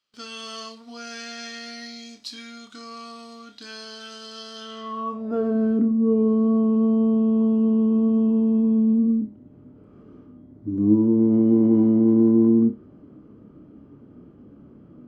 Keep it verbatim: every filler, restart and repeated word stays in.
The way to go down that road, Lord.